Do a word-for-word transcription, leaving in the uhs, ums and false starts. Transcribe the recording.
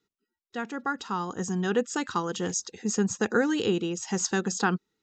Doctor Bartal is a noted psychologist who since the early eighties has focused on